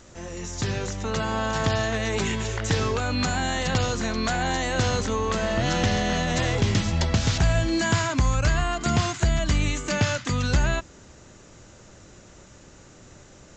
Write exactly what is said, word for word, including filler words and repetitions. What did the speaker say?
It's just fly till we're miles and miles away. Enamorado, feliz a tu lado.